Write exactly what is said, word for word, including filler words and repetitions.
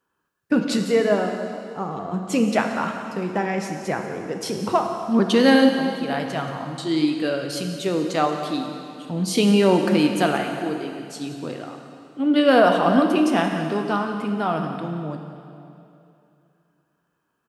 更直接的呃进展吧，所以大概是这样的一个情况。我觉得总体来讲，好像是一个新旧交替，重新又可以再来过的一个机会了。那么这个好像听起来很多，刚刚听到了很多模